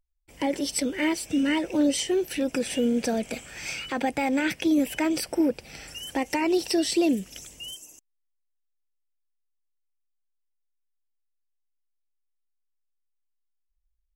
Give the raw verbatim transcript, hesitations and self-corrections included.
Als ich zum ersten Mal ohne Schwimmflügel schwimmen sollte. Aber danach ging es ganz gut. War gar nicht so schlimm.